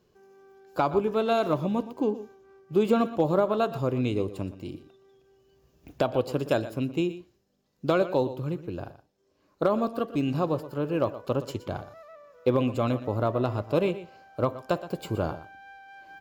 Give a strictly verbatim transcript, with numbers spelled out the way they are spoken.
କାବୁଲିବାଲା ରହମତକୁ ଦୁଇ ଜଣ ପହରାବାଲା ଧରି ନେଇଯାଉଛନ୍ତି। ତା ପଛରେ ଚାଲିଛନ୍ତି ଦଳେ କୌତୂହଳୀ ପିଲା। ରହମତର ପିନ୍ଧା ବସ୍ତ୍ରରେ ରକ୍ତର ଛିଟା ଏବଂ ଜଣେ ପହରାବାଲା ହାତରେ ରକ୍ତାକ୍ତ ଛୁରା।